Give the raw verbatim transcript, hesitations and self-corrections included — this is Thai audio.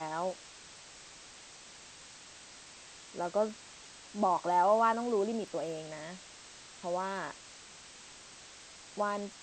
แล้วแล้วก็บอกแล้วว่าต้องรู้ลิมิตตัวเองนะเพราะว่าว่าน